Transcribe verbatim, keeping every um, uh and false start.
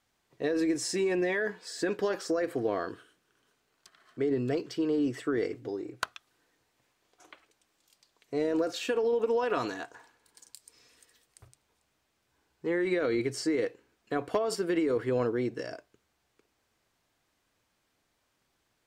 As you can see in there, Simplex Life Alarm. Made in nineteen eighty-three, I believe. And let's shed a little bit of light on that. There you go, you can see it. Now pause the video if you want to read that.